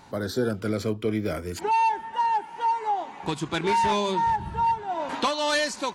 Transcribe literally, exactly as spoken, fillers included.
comparecer ante las autoridades. ¡No estás solo! Con su permiso, todo esto